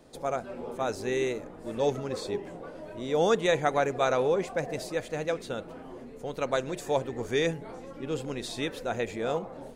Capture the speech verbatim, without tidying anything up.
Para fazer o novo município. E onde é Jaguaribara hoje pertencia às terras de Alto Santo. Foi um trabalho muito forte do governo e dos municípios da região